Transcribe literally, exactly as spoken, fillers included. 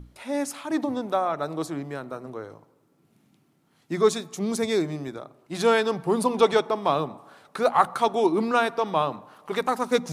태살이 돋는다라는 것을 의미한다는 거예요. 이것이 중생의 의미입니다. 이전에는 본성적이었던 마음, 그 악하고 음란했던 마음, 그렇게 딱딱하게